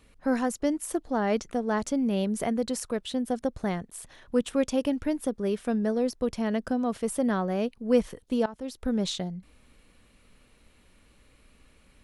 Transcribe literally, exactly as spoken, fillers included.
Her husband supplied the Latin names and the descriptions of the plants, which were taken principally from Miller's Botanicum Officinale, with the author's permission.